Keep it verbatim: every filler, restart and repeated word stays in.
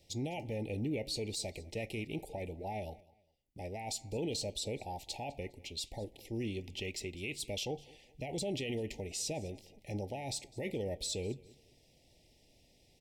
There's not been a new episode of Second Decade in quite a while. My last bonus episode, Off Topic, which is part three of the Jake's eighty-eight special, that was on January twenty-seventh, and the last regular episode